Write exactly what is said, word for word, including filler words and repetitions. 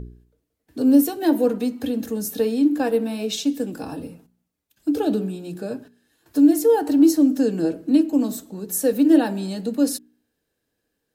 Dumnezeu mi-a vorbit printr-un străin care mi-a ieșit în cale. Într-o duminică, Dumnezeu a trimis un tânăr necunoscut să vină la mine după